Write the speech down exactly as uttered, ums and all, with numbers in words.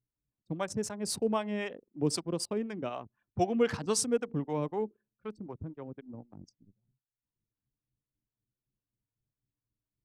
정말 세상의 소망의 모습으로 서 있는가? 복음을 가졌음에도 불구하고 그렇지 못한 경우들이 너무 많습니다.